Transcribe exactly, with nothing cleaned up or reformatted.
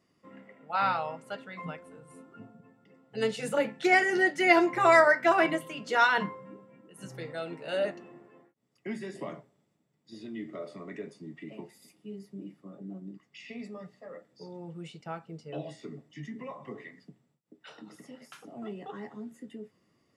Wow, such reflexes. And then she's like, get in the damn car, we're going to see John. This is for your own good. Who's this one? This is a new person, I'm against new people. Excuse me for a moment. She's my therapist. Oh, who's she talking to? Awesome. Did you block bookings? I'm so sorry, I answered your